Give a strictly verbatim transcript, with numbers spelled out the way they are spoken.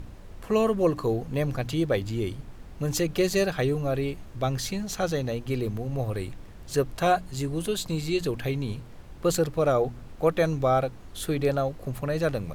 फ्ल'रबलखौ नेमखान्थि बायदियै मोनसे गेजेर हायुंआरि बांसिन साजायनाय गेलेमु महरै जोबथा जिगुजौ स्निजि जौथाइनि बोसोरफोराव ग'टेनबार्ग, सुइडेनआव खुंफुंनाय जादोंमोन।